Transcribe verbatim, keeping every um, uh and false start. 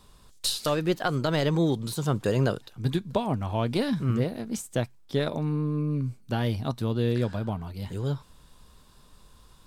Da har vi blitt enda mer moden som femtiåring da, vet du. Men du, barnehage, mm. det visste jeg ikke om deg, at du hadde jobbet i barnehage. Jo da.